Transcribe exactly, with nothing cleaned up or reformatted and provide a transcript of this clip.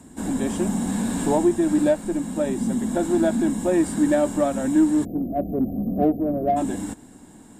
condition. So what we did, we left it in place, and because we left it in place, we now brought our new roofing up and over and around it.